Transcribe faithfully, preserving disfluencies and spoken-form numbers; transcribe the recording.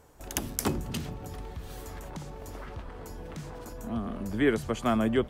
Дверь распашная, она идет